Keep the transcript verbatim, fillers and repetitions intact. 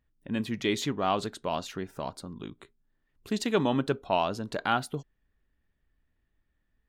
and into J C Ryle's expository thoughts on Luke, please take a moment to pause and to ask the